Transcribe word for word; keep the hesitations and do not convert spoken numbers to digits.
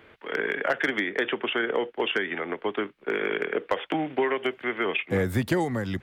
ε, ακριβή, έτσι όπως, όπως έγιναν. Οπότε ε, επ' αυτού μπορώ να το επιβεβαιώσω. Ε, δικαιούμαι λοιπόν.